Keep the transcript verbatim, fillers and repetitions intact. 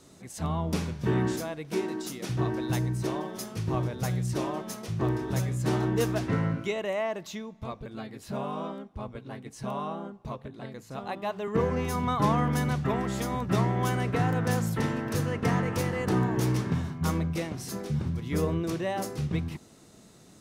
It's hard when the pigs try to get at you. Pop it like it's hard, pop it like it's hard, pop it like it's hard. Never get at at you. Pop it like it's hard, pop it like it's hard, pop it like it's hard. I got the rollie on my arm and a potion dough, and I got a best sweet cause I gotta get it on. I'm a gangster, but you all knew that.